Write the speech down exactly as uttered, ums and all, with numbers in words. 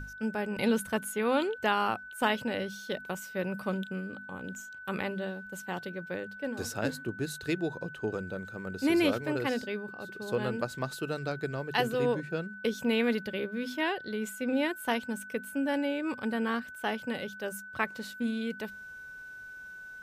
Und bei den Illustrationen, da zeichne ich was für den Kunden und am Ende das fertige Bild. Genau. Das heißt, du bist Drehbuchautorin, dann kann man das nee, so nee, sagen? Nee, ich bin keine Drehbuchautorin. Sondern was machst du dann da genau mit also, den Drehbüchern? Ich nehme die Drehbücher, lese sie mir, zeichne Skizzen daneben und danach zeichne ich das praktisch wie der